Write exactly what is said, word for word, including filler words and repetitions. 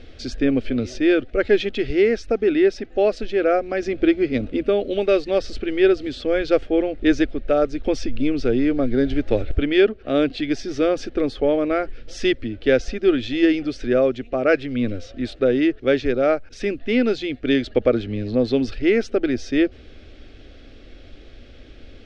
sistema financeiro para que a gente restabeleça e possa gerar mais emprego e renda. Então, uma das nossas primeiras missões já foram executadas e conseguimos aí uma grande vitória. Primeiro, a antiga Cisan se transforma na C I P, que é a Siderurgia Industrial de Pará de Minas. Isso daí vai gerar centenas de empregos para Pará de Minas. Nós vamos restabelecer